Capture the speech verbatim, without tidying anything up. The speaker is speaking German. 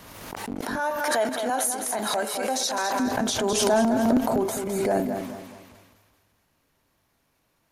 Parkkremplers ist ein häufiger Schaden an Stoßstangen und Kotflügeln.